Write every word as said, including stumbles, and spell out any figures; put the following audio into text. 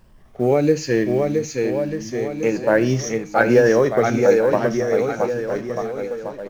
¿Cuál es el, cuál es el, cuál es el, el país el a día de hoy? ¿Cuál es el día de hoy?